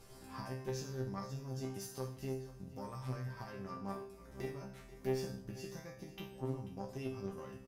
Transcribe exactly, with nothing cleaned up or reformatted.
High প্রেশারের মাঝামাঝি স্তরকে বলা হয় হাই নর্মাল। এবার প্রেশার বেশি থাকা কিন্তু কোনো মতেই ভালো নয়।